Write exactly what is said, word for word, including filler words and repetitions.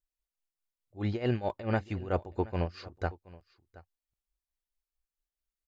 Guglielmo è una figura poco conosciuta.